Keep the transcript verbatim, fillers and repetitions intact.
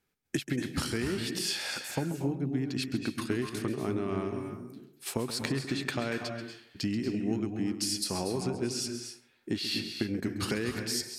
Ich bin geprägt vom Ruhrgebiet, ich bin geprägt von einer Volkskirchlichkeit, die im Ruhrgebiet zu Hause ist. Ich bin geprägt